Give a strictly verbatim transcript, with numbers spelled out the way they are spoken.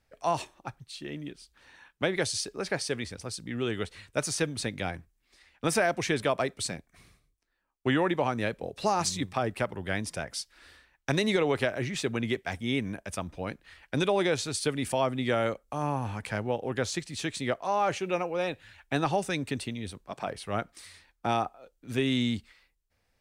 Oh, I'm a genius. Maybe go to, let's go seventy cents. Let's be really aggressive. That's a seven percent gain. And let's say Apple shares go up eight percent. Well, you're already behind the eight ball. Plus, mm. you paid capital gains tax. And then you got to work out, as you said, when you get back in at some point, and the dollar goes to seventy-five and you go, oh, okay, well, or it goes sixty-six and you go, oh, I should have done it with then. And the whole thing continues apace, right? Uh, the